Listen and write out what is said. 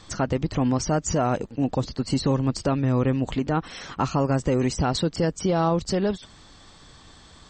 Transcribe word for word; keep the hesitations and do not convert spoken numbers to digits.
ცხადებით, რომელსაც კონსტიტუციის ორმოცდამეორე მუხლი და ახალგაზრდა იურისტთა ასოციაცია აორცელებს.